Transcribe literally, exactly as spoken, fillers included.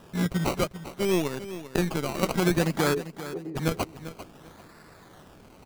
you can step forward into that. That's where they're going to go.